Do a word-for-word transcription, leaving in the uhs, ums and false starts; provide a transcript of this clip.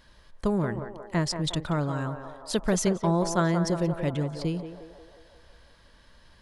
Thorn? Asked Mister Carlyle, suppressing all signs of incredulity.